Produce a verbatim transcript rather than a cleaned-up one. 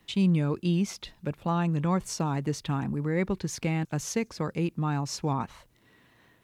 Chino east, but flying the north side this time, we were able to scan a six or eight mile swath.